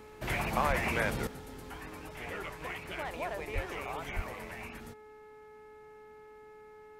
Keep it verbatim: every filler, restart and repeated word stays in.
Aye, Commander. Plenty of windows.